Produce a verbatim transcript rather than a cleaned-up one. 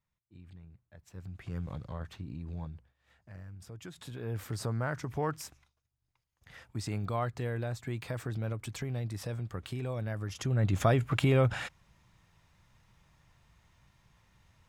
evening at seven p.m. on R T E one. Um, so just to, uh, for some March reports, we see in Gort there last week, heifers made up to three ninety-seven per kilo and averaged two ninety-five per kilo.